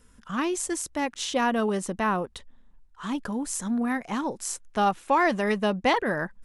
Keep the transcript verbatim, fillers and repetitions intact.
I suspect Shadow is about. I go somewhere else. The farther, the better.